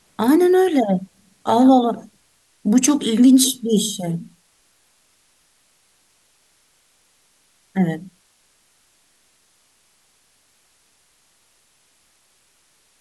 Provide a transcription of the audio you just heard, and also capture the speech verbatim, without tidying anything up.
Aynen öyle. Allah Allah. Bu çok ilginç bir şey. Evet.